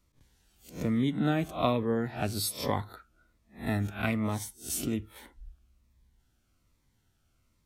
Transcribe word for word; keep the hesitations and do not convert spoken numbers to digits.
The midnight hour has struck, and I must sleep.